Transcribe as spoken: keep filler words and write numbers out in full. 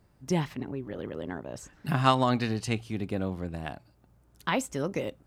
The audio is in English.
definitely really, really nervous. Now, how long did it take you to get over that? I still get